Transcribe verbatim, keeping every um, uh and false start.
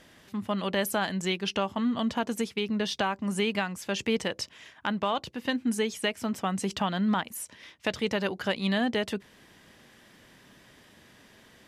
von Odessa in See gestochen und hatte sich wegen des starken Seegangs verspätet. An Bord befinden sich sechsundzwanzig Tonnen Mais. Vertreter der Ukraine, der Türkei